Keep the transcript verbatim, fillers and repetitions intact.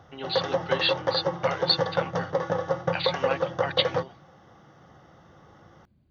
Annual celebrations are in September, after Michael Archangelou.